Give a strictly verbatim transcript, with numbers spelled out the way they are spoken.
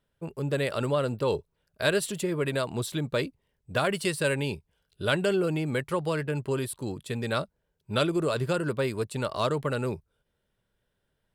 ఉందనే అనుమానంతో అరెస్టు చేయబడిన ముస్లింపై దాడి చేశారని లండన్లోని మెట్రోపాలిటన్ పోలీస్కు చెందిన నలుగురు అధికారులపై వచ్చిన ఆరోపణను.